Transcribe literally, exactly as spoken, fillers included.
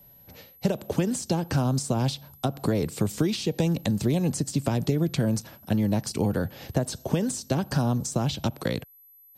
Hit up quince.com slash upgrade for free shipping and three sixty-five day returns on your next order. That's quince.com slash upgrade.